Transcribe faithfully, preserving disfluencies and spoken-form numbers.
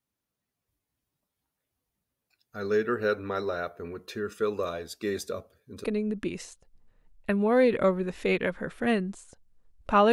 I laid her head in my lap and with tear-filled eyes gazed up into the beast, and worried over the fate of her friends. Polly